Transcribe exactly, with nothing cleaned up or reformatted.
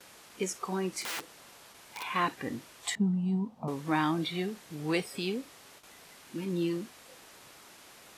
is going to happen to you, around you, with you, when you